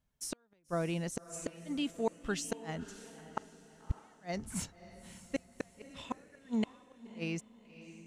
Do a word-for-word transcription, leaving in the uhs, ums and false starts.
survey, Brody, and it says seventy-four percent of parents think that it's harder nowadays